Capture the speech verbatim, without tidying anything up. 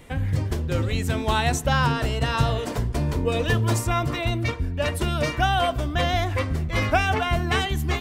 The reason why I started out, well, it was something that took over me.